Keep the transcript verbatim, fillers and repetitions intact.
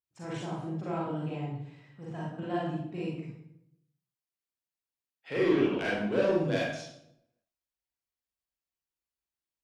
herself in thrall again with that bloody pig. Hail and well met.